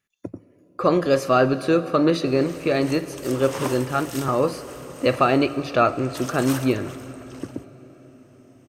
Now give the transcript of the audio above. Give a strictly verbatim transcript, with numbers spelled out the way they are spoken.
Kongresswahlbezirk von Michigan für einen Sitz im Repräsentantenhaus der Vereinigten Staaten zu kandidieren.